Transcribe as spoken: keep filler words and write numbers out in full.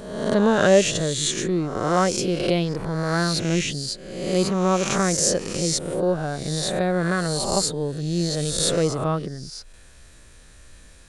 The more urged her, it is true, the light he had gained upon Moral's emotions made him rather try to set the case before her in as fair a manner as possible than use any persuasive arguments.